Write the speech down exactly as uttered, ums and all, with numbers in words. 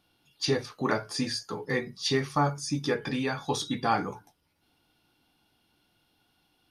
Ĉefkuracisto en ĉefa psikiatria hospitalo.